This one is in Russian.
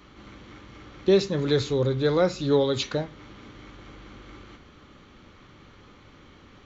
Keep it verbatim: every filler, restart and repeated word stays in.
Песня «В лесу родилась елочка».